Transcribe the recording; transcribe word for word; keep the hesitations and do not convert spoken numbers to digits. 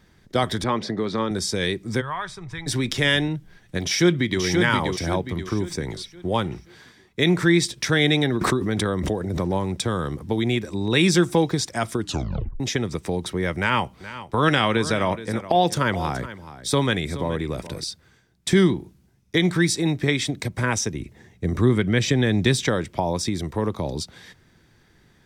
Doctor Thompson goes on to say, there are some things we can and should be doing should now be do, to help improve do, things. Do, One, increased training and recruitment are important in the long term, but we need laser-focused efforts on the attention of the folks we have now. now Burnout, Burnout is at all, is an at all-time all high. high. So many have so already many left us. Two, increase inpatient capacity, improve admission and discharge policies and protocols.